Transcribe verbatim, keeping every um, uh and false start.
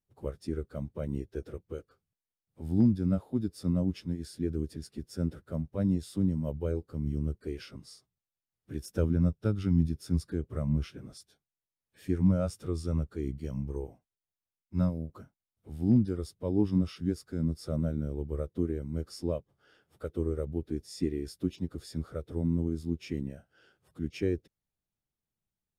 Квартира компании Tetra Pak. В Лунде находится научно-исследовательский центр компании Sony Mobile Communications. Представлена также медицинская промышленность. Фирмы AstraZeneca и Gembro. Наука. В Лунде расположена шведская национальная лаборатория MaxLab, в которой работает серия источников синхротронного излучения, включает